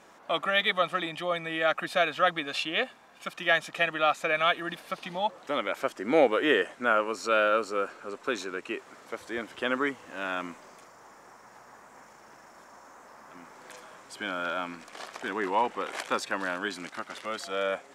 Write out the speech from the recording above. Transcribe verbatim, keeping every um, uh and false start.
Oh, Greg, everyone's really enjoying the uh, Crusaders rugby this year. fifty games for Canterbury last Saturday night. You ready for fifty more? Done about fifty more, but yeah, no, it was uh, it was a it was a pleasure to get fifty in for Canterbury. Um, it's been a um, it's been a wee while, but it does come around reasonably quick, I suppose. Uh,